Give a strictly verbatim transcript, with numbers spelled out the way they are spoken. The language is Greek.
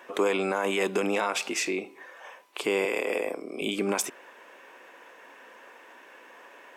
του Έλληνα, η έντονη άσκηση και η γυμναστική.